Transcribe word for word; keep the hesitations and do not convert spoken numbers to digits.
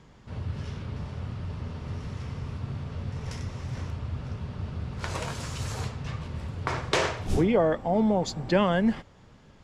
We are almost done.